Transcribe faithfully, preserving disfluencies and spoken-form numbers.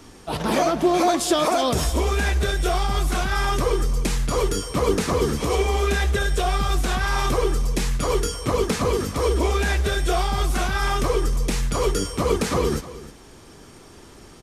I have a poor man shout out. Who let the dogs out? Who, who, who, who, who let the dogs out? Who, who, who, who, who, who let the dogs out? Who, who, who, who.